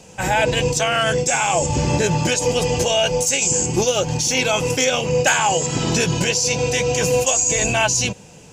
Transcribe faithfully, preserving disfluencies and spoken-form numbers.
I had it turned out. This bitch was petite. Look, she done filled out. This bitch, she thick as fucking. Now she